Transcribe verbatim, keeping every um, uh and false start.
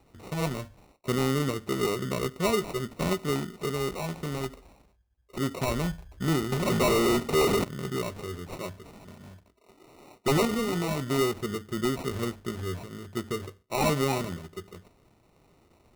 karma can only like the word about a Protestant person that are also like the karma means about a service, maybe after the topic. The reason I'm not doing for the producer host position is because I want to make it.